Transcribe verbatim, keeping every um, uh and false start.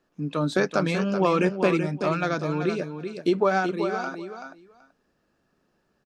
Entonces, Entonces también es un jugador experimentado en la categoría. Y pues arriba, y pues arriba